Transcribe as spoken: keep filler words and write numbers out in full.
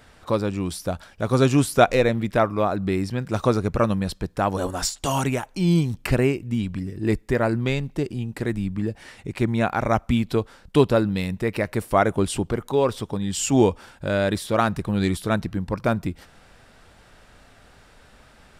cosa giusta. La cosa giusta era invitarlo al basement, la cosa che però non mi aspettavo è una storia incredibile, letteralmente incredibile, e che mi ha rapito totalmente, che ha a che fare col suo percorso, con il suo eh, ristorante, con uno dei ristoranti più importanti